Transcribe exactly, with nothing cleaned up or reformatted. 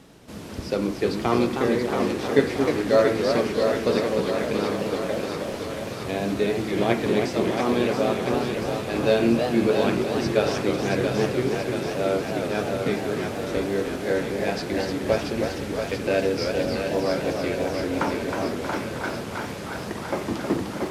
Someone feels commentaries, scriptures regarding the social, political, or economic. And if you'd like to make some comment about that, and then we would like to discuss these matters with you. Uh, we have the paper, so we are prepared to ask you some questions, if that is uh, all right with you.